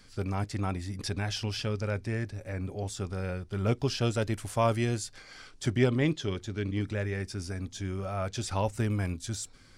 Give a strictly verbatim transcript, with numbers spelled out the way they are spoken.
the nineteen nineties international show that I did, and also the, the local shows I did for five years, to be a mentor to the new gladiators and to uh, just help them and just